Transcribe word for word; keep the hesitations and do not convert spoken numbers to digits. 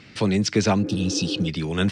von insgesamt dreißig Millionen